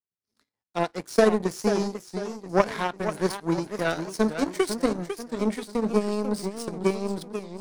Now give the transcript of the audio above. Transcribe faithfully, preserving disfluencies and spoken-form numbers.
Uh, excited to see, see what happens this week. Uh, some interesting, interesting games, some games